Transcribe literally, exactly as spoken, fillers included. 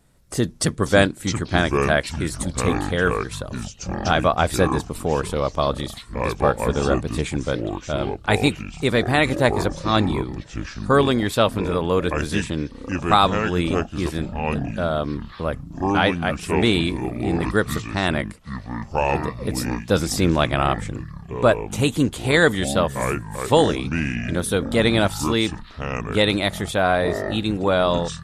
To to prevent future to panic prevent attacks is to take care of yourself. I've I've said this before, so apologies this part for the repetition. But um, I think if a panic attack is upon you, hurling yourself into the lotus position probably isn't um, like I, I for me in the grips of panic. It doesn't seem like an option. But taking care of yourself fully, you know, so getting enough sleep, getting exercise, eating well,